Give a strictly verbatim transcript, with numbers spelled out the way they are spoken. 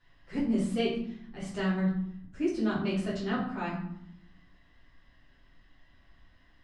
Goodness sake, I stammered. Please do not make such an outcry.